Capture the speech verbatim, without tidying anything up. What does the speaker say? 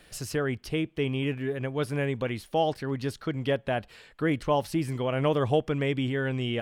necessary tape they needed, and it wasn't anybody's fault here. We just couldn't get that grade twelve season going. I know they're hoping maybe here in the